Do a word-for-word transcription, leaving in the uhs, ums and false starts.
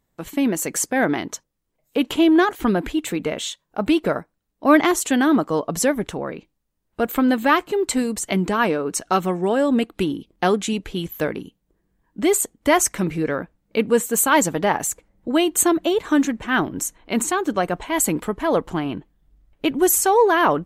a famous experiment. It came not from a petri dish, a beaker, or an astronomical observatory, but from the vacuum tubes and diodes of a Royal McBee L G P thirty. This desk computer, it was the size of a desk, weighed some eight hundred pounds and sounded like a passing propeller plane. It was so loud